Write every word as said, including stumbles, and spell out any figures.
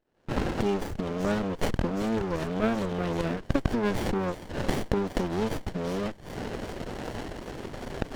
Песня «Мамочка милая, мама моя, как хорошо, что это есть мне».